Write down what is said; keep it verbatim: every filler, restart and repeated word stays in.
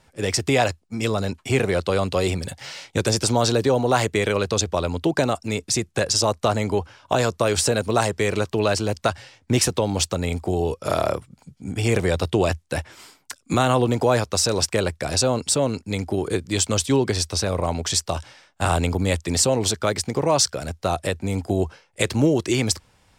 Et eikö se tiedä, millainen hirviö toi on toi ihminen. Joten sitten jos mä oon silleen, että joo, mun lähipiiri oli tosi paljon mun tukena, niin sitten se saattaa niinku aiheuttaa just sen, että mun lähipiirille tulee silleen, että miksi sä tommoista niinku, äh, hirviötä tuette. Mä en halua niinku aiheuttaa sellaista kellekään. Ja se on, se on niinku, jos noista julkisista seuraamuksista ää, niinku miettii, niin se on ollut se kaikista niinku raskain, että et niinku, et muut ihmiset